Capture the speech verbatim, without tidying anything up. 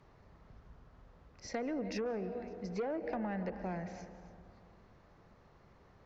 салют джой сделай команда класс